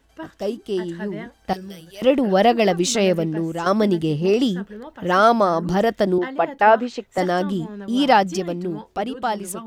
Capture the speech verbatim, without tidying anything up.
ಕೈಕೇಯಿಯು ತನ್ನ ಎರಡು ವರಗಳ ವಿಷಯವನ್ನು ರಾಮನಿಗೆ ಹೇಳಿ, ರಾಮ ಭರತನು ಪಟ್ಟಾಭಿಷಿಕ್ತನಾಗಿ ಈ ರಾಜ್ಯವನ್ನು ಪರಿಪಾಲಿಸುತ್ತಾನೆ